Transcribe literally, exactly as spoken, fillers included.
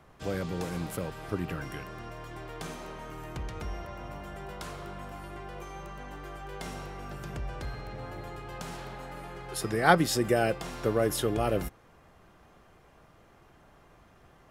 playable and felt pretty darn good. So they obviously got the rights to a lot of